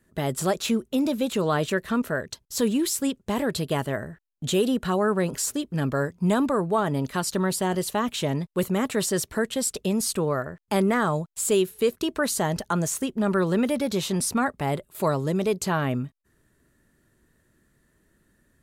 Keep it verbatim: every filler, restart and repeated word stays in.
Beds let you individualize your comfort so you sleep better together. J D Power ranks Sleep Number number one in customer satisfaction with mattresses purchased in-store. And now, save fifty percent on the Sleep Number Limited Edition Smart Bed for a limited time.